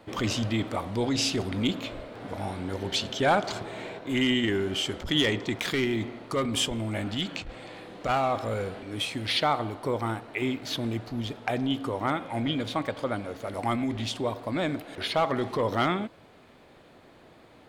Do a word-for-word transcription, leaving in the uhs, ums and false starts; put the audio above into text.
Présidé par Boris Cyrulnik, grand neuropsychiatre, et euh, ce prix a été créé, comme son nom l'indique, par euh, M. Charles Corrin et son épouse Annie Corrin en mille neuf cent quatre-vingt-neuf. Alors un mot d'histoire quand même. Charles Corrin